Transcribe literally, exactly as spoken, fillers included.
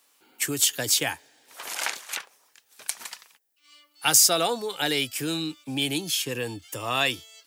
Cho'chqacha. Assalomu alaykum mening shirin toy.